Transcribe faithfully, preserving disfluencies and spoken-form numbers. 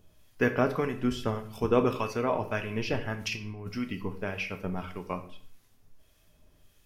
دقت کنید دوستان، خدا به خاطر آفرینش همچین موجودی گفته اشرف مخلوقات.